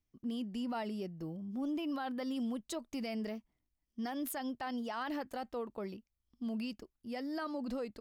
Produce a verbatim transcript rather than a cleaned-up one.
Company ದಿವಾಳಿ ಎದ್ದು ಮುಂದಿನ್ ವಾರದಲ್ಲಿ ಮುಚ್ಚೋಗ್ತಿದೆ ಅಂದ್ರೆ ನನ್ ಸಂಕ್ಟನ್ ಯಾರ್ ಹತ್ರ ತೋಡ್ಕೊಳ್ಳಿ? ಮುಗೀತು, ಎಲ್ಲ ಮುಗ್ದ್‌ಹೋಯ್ತು.